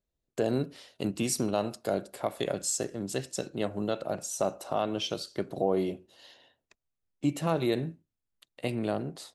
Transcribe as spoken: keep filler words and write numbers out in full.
Denn in diesem Land galt Kaffee als se- im sechzehnten. Jahrhundert als satanisches Gebräu. Italien, England,